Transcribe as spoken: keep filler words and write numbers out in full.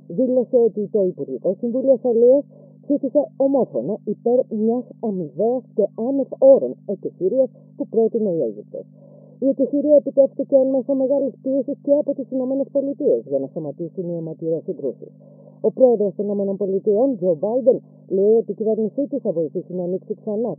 δήλωσε ότι το Υπουργικό Συμβούλιο Ασφαλείας ψήφισε ομόφωνα υπέρ μιας αμοιβαίας και άνευ όρων εκεχηρίας που πρότεινε η Αίγυπτος. Η εκεχηρία επιτεύχθηκε μέσω μεγάλης πίεσης και από τις ΗΠΑ για να σταματήσουν οι αιματηρές συγκρούσεις. Ο πρόεδρος των ΗΠΑ, Τζο Μπάιντεν, λέει ότι η κυβέρνησή του θα βοηθήσει να ανοίξει ξανά